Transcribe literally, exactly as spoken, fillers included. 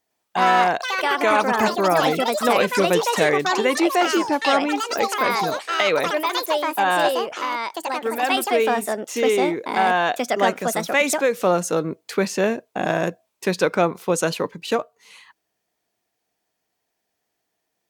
Uh, gotta have pepperoni. pepperoni. Not if you're vegetarian. Do they do veggie pepperoni? I expect not. Anyway. Remember please uh, to uh, like remember us please on to uh, uh, like us on Facebook, follow us on Twitter, uh, twitter.com forward slash rock paper shot.